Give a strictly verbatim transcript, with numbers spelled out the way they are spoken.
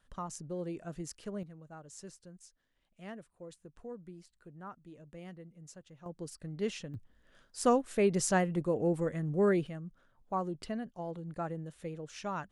possibility of his killing him without assistance, and of course the poor beast could not be abandoned in such a helpless condition. So Fay decided to go over and worry him while Lieutenant Alden got in the fatal shot.